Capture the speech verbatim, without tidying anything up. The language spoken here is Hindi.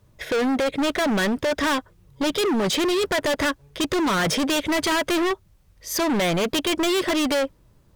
फिल्म देखने का मन तो था, लेकिन मुझे नहीं पता था कि तुम आज ही देखना चाहते हो, सो मैंने टिकट नहीं खरीदे।